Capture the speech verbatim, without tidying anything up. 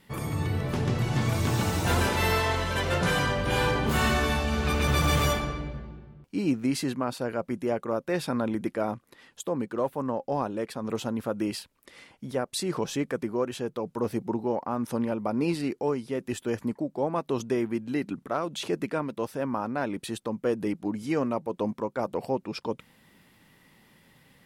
Οι ειδήσεις μας, αγαπητοί ακροατές, αναλυτικά. Στο μικρόφωνο ο Αλέξανδρος Ανιφαντής. Για ψύχωση κατηγόρησε το πρωθυπουργό Άνθονι Αλμπανίζη ο ηγέτης του Εθνικού Κόμματος David Littleproud σχετικά με το θέμα ανάληψης των πέντε υπουργείων από τον προκάτοχό του Σκοτ